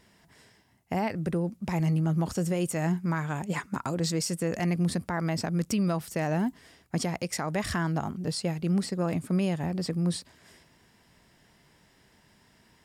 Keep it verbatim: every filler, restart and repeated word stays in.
Hè, ik bedoel, bijna niemand mocht het weten. Maar uh, ja, mijn ouders wisten het. En ik moest een paar mensen uit mijn team wel vertellen. Want ja, ik zou weggaan dan. Dus ja, die moest ik wel informeren. Dus ik moest...